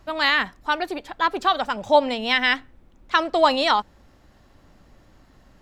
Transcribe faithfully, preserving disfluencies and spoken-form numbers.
บ้างไหมอะความรับผิดชอบต่อสังคมอย่างเงี้ยฮะทำตัวอย่างนี้เหรอ